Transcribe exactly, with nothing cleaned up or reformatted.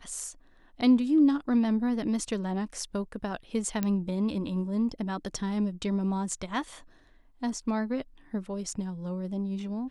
Yes. And do you not remember that Mister Lennox spoke about his having been in England about the time of dear mamma's death? Asked Margaret, her voice now lower than usual.